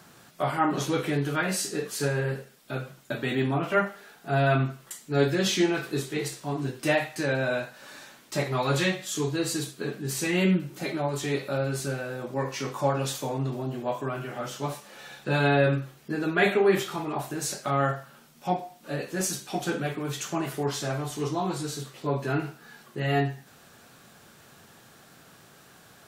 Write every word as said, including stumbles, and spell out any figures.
a harmless looking device. It's a, a, a baby monitor. Um, now this unit is based on the DECT uh, technology, so this is the same technology as uh, works your cordless phone, the one you walk around your house with. Um, the, the microwaves coming off this are pump. Uh, this is pumps out microwaves twenty-four seven. So as long as this is plugged in, then